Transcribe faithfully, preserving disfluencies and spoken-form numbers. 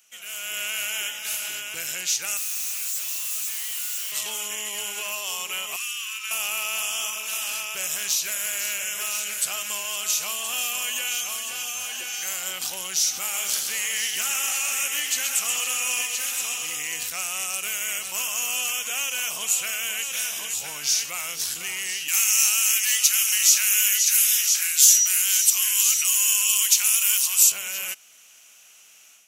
بهشت خوبان عالم بهشت من تماشای خوشبختی یعنی که تو را میخره مادر حسین خوشبختی یعنی که میشه اسم تو نوکر حسین